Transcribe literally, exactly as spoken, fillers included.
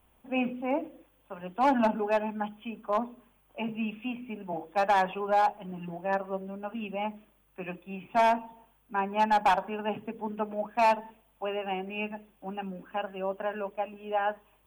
A veces, sobre todo en los lugares más chicos, es difícil buscar ayuda en el lugar donde uno vive, pero quizás mañana a partir de este punto mujer puede venir una mujer de otra localidad